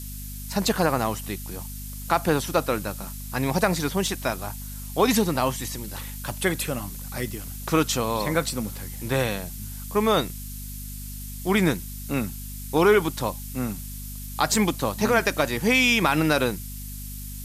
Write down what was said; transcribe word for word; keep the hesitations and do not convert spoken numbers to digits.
산책하다가 나올 수도 있고요. 카페에서 수다 떨다가 아니면 화장실에 손 씻다가 어디서든 나올 수 있습니다. 갑자기 튀어나옵니다. 아이디어는. 그렇죠. 생각지도 못하게. 네. 그러면 우리는 음. 월요일부터 음. 아침부터 퇴근할 때까지 회의 많은 날은